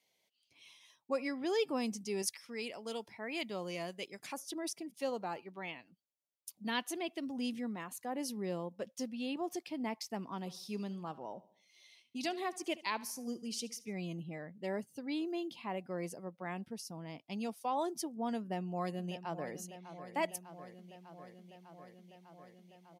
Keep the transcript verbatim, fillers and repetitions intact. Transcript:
What you're really going to do is create a little pareidolia that your customers can feel about your brand. Not to make them believe your mascot is real, but to be able to connect them on a human level. You don't have to get absolutely Shakespearean here. There are three main categories of a brand persona, and you'll fall into one of them more than the others. That's